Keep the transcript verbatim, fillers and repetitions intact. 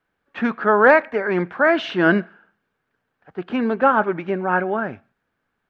to correct their impression that the kingdom of God would begin right away.